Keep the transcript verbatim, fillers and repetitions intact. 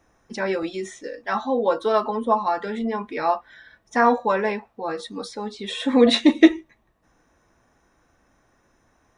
比较有意思。然后我做的工作好像都是那种比较脏活累活，什么搜集数据。